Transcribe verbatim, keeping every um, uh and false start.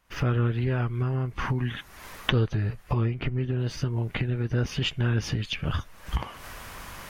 فراری عمه‌م پول داده با اینکه میدونستم ممکنه به دستش نرسه هیچ وقت.